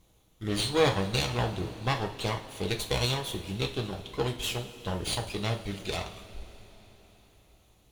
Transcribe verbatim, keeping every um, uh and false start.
Le joueur néerlando-marocain fait l'expérience d'une étonnante corruption dans le championnat bulgare.